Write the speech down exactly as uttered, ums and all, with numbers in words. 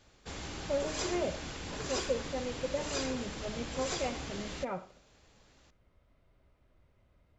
Hwyl fi, cysylltu ni gyda Maen i brynu popeth yn y siop.